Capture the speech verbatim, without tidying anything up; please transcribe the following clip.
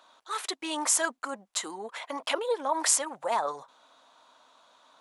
After being so good too, and coming along so well.